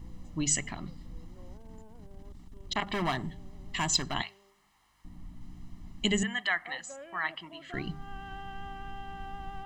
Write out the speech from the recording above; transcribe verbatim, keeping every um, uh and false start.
we succumb. Chapter one. Passerby. It is in the darkness where I can be free.